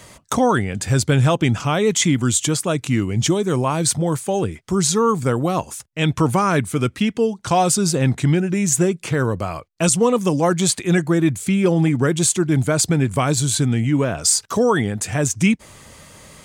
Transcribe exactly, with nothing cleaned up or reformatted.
Corient has been helping high achievers just like you enjoy their lives more fully, preserve their wealth, and provide for the people, causes, and communities they care about. As one of the largest integrated fee-only registered investment advisors in the U S, Corient has deep